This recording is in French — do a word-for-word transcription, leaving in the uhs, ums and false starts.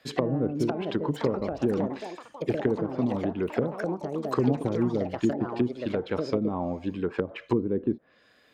Juste pardon, là, je te je te coupe sur la partie, heu, est-ce que la personne a envie de le faire? Comment tu arrives à Comment tu arrives à détecter si la personne a envie de le faire? Tu poses la question.